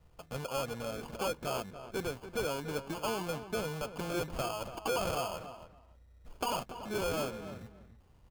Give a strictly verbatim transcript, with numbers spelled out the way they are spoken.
and organized workman. It is filled with the only thing that can live past. Stop! Stop!